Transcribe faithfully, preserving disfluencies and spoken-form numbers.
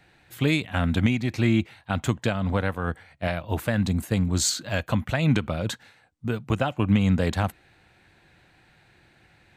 and immediately and took down whatever uh, offending thing was uh, complained about, but, but that would mean they'd have